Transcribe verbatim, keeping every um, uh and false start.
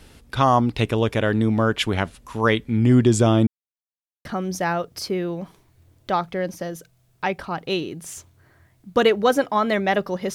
com. Take a look at our new merch. We have great new design. Comes out to doctor and says, I caught AIDS. But it wasn't on their medical history.